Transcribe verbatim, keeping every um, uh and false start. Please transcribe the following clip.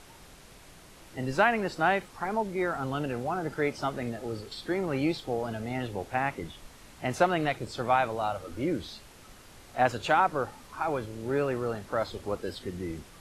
In designing this knife, Primal Gear Unlimited wanted to create something that was extremely useful in a manageable package, and something that could survive a lot of abuse. As a chopper, I was really, really impressed with what this could do.